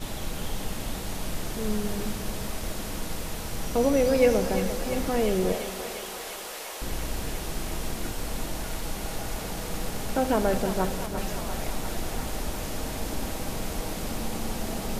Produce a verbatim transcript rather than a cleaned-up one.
เขาก็มีไม่เยอะเหมือนกันไม่ค่อยเยอะต้องทำอะไรสำคัญ